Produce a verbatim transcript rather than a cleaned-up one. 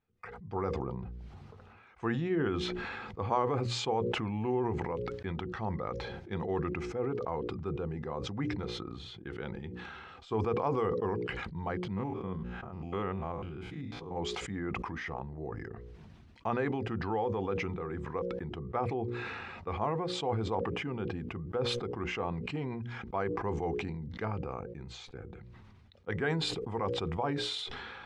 Brethren, for years the Harva has sought to lure Vrat into combat in order to ferret out the demigod's weaknesses, if any, so that other Urk might know them and learn how to defeat the most feared Kushan warrior. Unable to draw the legendary Vrat into battle, the Harva saw his opportunity to best the Kushan king by provoking Gada instead. Against Vrat's advice,